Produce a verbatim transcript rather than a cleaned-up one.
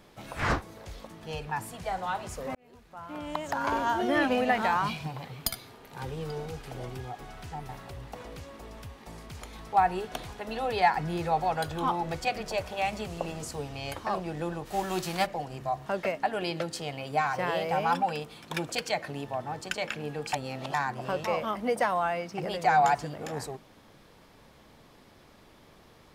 ကဲဒီမှာစီတန်သွားပြီဆိုတော့ပါစားနဲ့မွေးလိုက်တာဒါလေးကိုဒီလိုလေးတော့စမ်းတာဟွာလေသမီးတို့တွေကအနေတော်ပေါ့နော်ဒီလိုမကြက်တစ်ချက်ခရမ်းချင်းလေးလေးဆိုရင်လည်းအဲ့လိုမျိုးလိုလိုကိုလိုချင်တဲ့ပုံလေးပေါ့ဟုတ်ကဲ့အဲ့လိုလေးလုပ်ချင်လည်းရတယ်ဒါမှမဟုတ်ရင်ဒီလိုကြက်ကြက်ကလေးပေါ့နော်ကြက်ကြက်ကလေးလုပ်ချင်ရင်လည်းရတယ်ဟုတ်ကဲ့နှစ်ကြွားရည်ဒီနှစ်ကြွားရည်ဒီလိုဆို